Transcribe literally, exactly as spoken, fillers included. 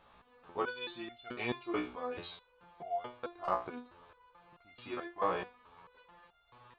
What it is is an Android device on a competent P C like mine.